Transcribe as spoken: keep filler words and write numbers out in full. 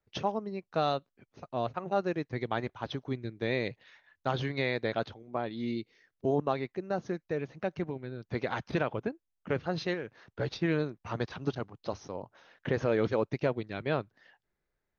처음이니까 어, 상사들이 되게 많이 봐주고 있는데 나중에 내가 정말 이 보호막이 끝났을 때를 생각해 보면은 되게 아찔하거든? 그래서 사실 며칠은 밤에 잠도 잘 못 잤어. 그래서 요새 어떻게 하고 있냐면